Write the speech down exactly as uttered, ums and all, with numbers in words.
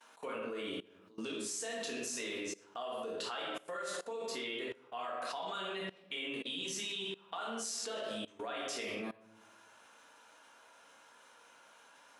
Consequently, loose sentences of the type first quoted are common in easy, unstudied writing.